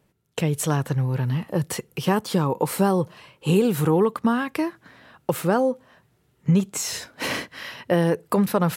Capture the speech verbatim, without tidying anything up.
Ik ga iets laten horen. Hè. Het gaat jou ofwel heel vrolijk maken, ofwel niet. Het uh, komt van een